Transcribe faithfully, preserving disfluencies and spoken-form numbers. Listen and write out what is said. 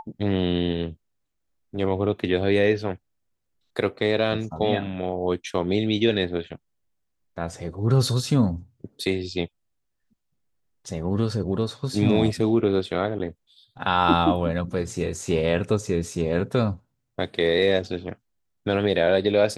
Mm, yo me acuerdo que yo sabía eso. Creo que Lo eran sabía. como ocho mil millones, ocho. ¿Estás seguro, socio? Sí, sí, sí. Seguro, seguro, Muy socio. seguro, socio, hágale. Ah, bueno, pues sí es cierto, sí es cierto. Para que veas, socio. Bueno, mira, ahora yo le voy a hacer